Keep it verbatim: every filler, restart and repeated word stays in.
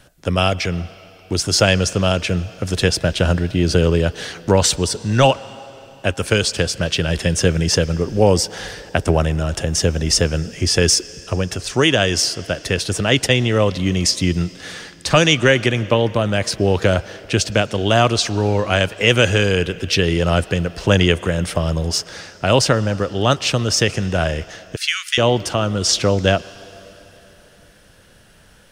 The margin was the same as the margin of the Test match one hundred years earlier. Ross was not at the first Test match in eighteen seventy-seven, but was at the one in nineteen seventy-seven. He says, I went to three days of that Test as an eighteen-year-old uni student. Tony Greig getting bowled by Max Walker, just about the loudest roar I have ever heard at the G, and I've been to plenty of grand finals. I also remember at lunch on the second day, a few of the old-timers strolled out